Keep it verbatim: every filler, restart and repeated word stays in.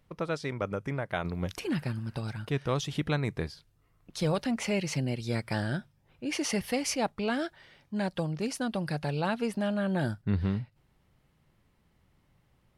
τόσα σύμπαντα, τι να κάνουμε. Τι να κάνουμε τώρα. Και τόσοι χι πλανήτες. Και όταν ξέρεις ενεργειακά, είσαι σε θέση απλά να τον δεις, να τον καταλάβεις, να να να. Mm-hmm.